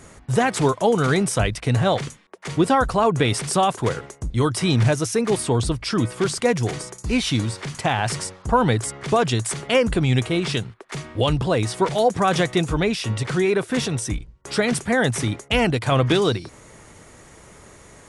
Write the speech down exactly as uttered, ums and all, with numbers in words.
That's where Owner Insight can help. With our cloud-based software, your team has a single source of truth for schedules, issues, tasks, permits, budgets, and communication. One place for all project information to create efficiency, transparency, and accountability.